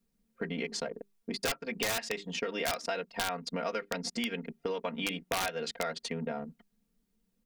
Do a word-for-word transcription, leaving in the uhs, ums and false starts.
pretty excited. We stopped at a gas station shortly outside of town so my other friend Steven could fill up on E eighty-five that his car is tuned on.